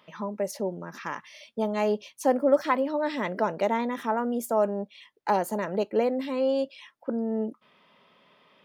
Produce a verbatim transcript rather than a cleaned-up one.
ในห้องประชุมอะค่ะยังไงเชิญคุณลูกค้าที่ห้องอาหารก่อนก็ได้นะคะเรามีโซนเอ่อสนามเด็กเล่นให้คุณ